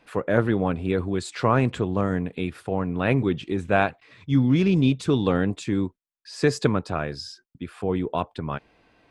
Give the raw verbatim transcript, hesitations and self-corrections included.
for everyone here who is trying to learn a foreign language is that you really need to learn to systematize before you optimize.